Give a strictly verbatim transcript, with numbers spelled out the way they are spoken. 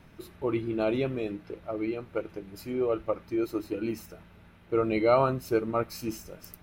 Estos originariamente habían pertenecido al Partido Socialista, pero negaban ser marxistas.